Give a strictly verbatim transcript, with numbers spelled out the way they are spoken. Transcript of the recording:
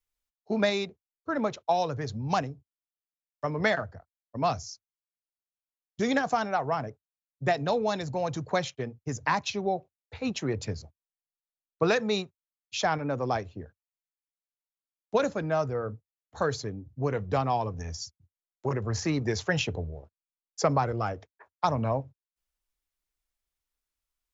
who made pretty much all of his money from America, from us. Do you not find it ironic that no one is going to question his actual patriotism? But let me shine another light here. What if another person would have done all of this, would have received this friendship award? Somebody like, I don't know,